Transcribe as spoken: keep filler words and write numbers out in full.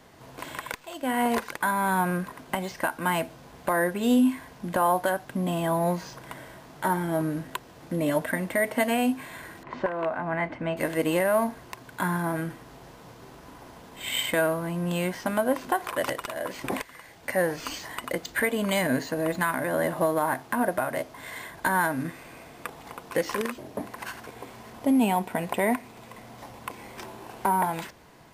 Hey guys, um, I just got my Barbie dolled up nails um, nail printer today, so I wanted to make a video um, showing you some of the stuff that it does, because it's pretty new, so there's not really a whole lot out about it. Um, this is the nail printer. Um,